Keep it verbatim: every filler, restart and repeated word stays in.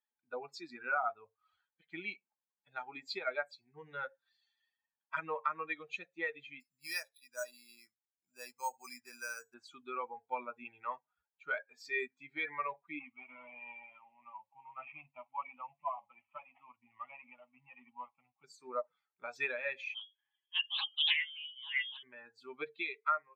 da qualsiasi reato, perché lì la polizia, ragazzi, non hanno, hanno dei concetti etici diversi dai, dai popoli del, del sud Europa un po' latini, no? Cioè, se ti fermano qui per uno, con una cinta fuori da un pub e fai i disordini, magari i carabinieri ti portano in questura, la sera esci in mezzo, perché hanno